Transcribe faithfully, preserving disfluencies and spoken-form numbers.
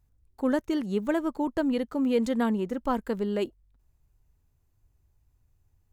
குளத்தில் இவ்வளவு கூட்டம் இருக்கும் என்று நான் எதிர்பார்க்கவில்லை.